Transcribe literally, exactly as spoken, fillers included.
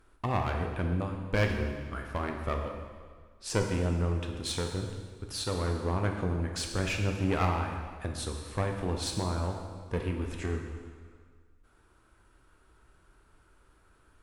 I am not begging, my fine fellow, said the unknown to the servant, with so ironical an expression of the eye, and so frightful a smile, that he withdrew.